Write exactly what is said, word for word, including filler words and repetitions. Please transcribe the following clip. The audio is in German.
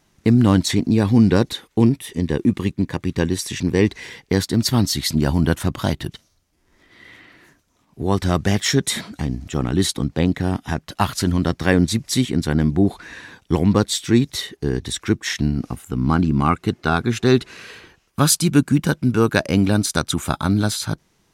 im neunzehnten Jahrhundert und in der übrigen kapitalistischen Welt erst im zwanzigsten Jahrhundert verbreitet. Walter Bagehot, ein Journalist und Banker, hat achtzehnhundertdreiundsiebzig in seinem Buch Lombard Street, A Description of the Money Market dargestellt, was die begüterten Bürger Englands dazu veranlasst hat,